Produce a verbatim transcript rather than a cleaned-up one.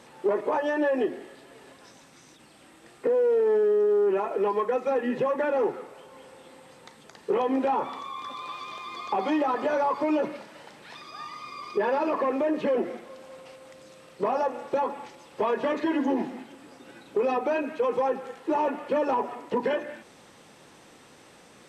wafanye nini? Eh, la la magasa lisogaro. Romda. Abi आ जाएगा कुल यहाँ लो convention वाला तक पांचों की रूम उला बन चौथाई लाल चौला टुके